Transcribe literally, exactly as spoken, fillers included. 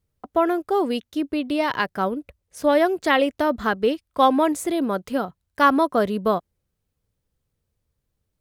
ଆପଣଙ୍କ Wikipedia account ସ୍ୱୟଂଚାଳିତ ଭାବେ କମନ୍ସରେ ମଧ୍ୟ କାମ କରିବ ।